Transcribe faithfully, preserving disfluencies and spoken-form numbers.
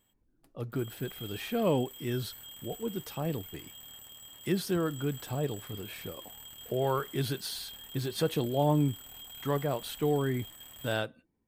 a good fit for the show is, what would the title be? Is there a good title for the show? Or is it, is it such a long, drug-out story that